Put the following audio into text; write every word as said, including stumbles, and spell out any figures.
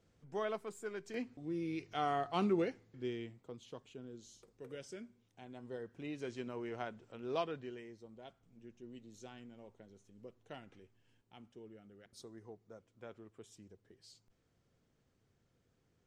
Broiler facility, we are underway. The construction is progressing, and I'm very pleased. As you know, we've had a lot of delays on that due to redesign and all kinds of things, but currently I'm totally underway. So we hope that that will proceed apace.